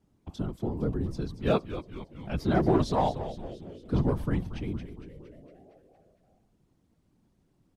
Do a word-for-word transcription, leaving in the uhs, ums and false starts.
On a full liberty and says, yep, that's an airborne assault, because we're afraid to change it.